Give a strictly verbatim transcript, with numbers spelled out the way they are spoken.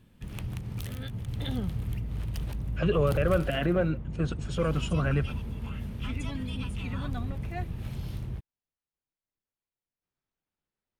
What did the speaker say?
هو تقريبا تقريبا في في سرعه الصوت غالبا. 기름은 기름은 넉넉해?